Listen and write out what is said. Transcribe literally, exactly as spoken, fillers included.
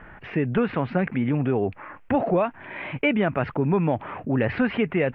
c'est deux cent cinq millions d'euros. Pourquoi? Eh bien parce qu'au moment où la société a